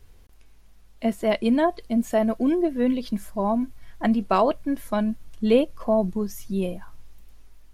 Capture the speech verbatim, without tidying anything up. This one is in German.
Es erinnert in seiner ungewöhnlichen Form an die Bauten von Le Corbusier.